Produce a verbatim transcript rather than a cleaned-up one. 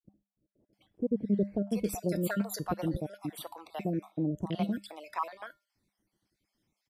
Chiedi singhiozziando se può aver bisogno nel suo compleanno. Lei mantiene la calma.